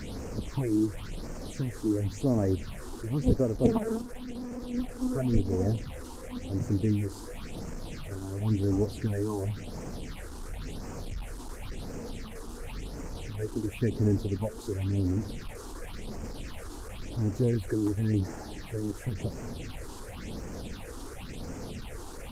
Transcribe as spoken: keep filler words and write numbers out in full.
the trees, especially inside. We've also got a bunch of honey here and some bees uh, wondering what's going on. They can be shaken into the box at a moment. And Joe's going to be doing, doing a trip up.